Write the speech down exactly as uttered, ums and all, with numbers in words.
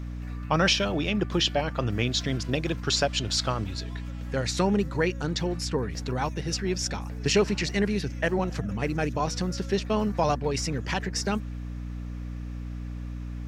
On our show, we aim to push back on the mainstream's negative perception of ska music. There are so many great untold stories throughout the history of ska. The show features interviews with everyone from the Mighty Mighty Boss Tones to Fishbone, Fall Out Boy singer Patrick Stump,